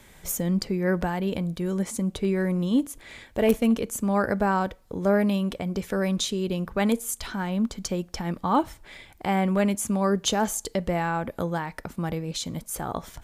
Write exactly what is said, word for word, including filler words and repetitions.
Listen to your body and do listen to your needs, but I think it's more about learning and differentiating when it's time to take time off and when it's more just about a lack of motivation itself.